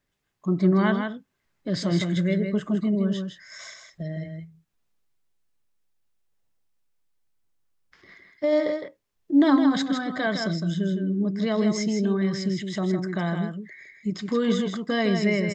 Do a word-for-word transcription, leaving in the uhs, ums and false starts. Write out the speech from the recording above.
Continuar é só inscrever e depois continuas. Uh, uh, não, acho que não é caro, sabes? O material em si não é assim especialmente caro. E depois o que tens é,